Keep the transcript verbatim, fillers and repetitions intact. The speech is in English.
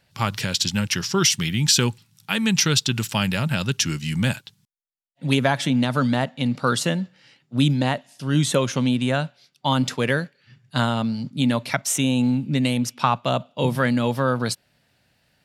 podcast is not your first meeting, so I'm interested to find out how the two of you met. We've actually never met in person. We met through social media on Twitter. Um, you know, kept seeing the names pop up over and over.